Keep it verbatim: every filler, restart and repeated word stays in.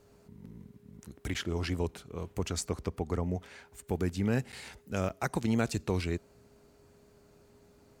prišli o život počas tohto pogromu v Pobedime. Ako vnímate to, že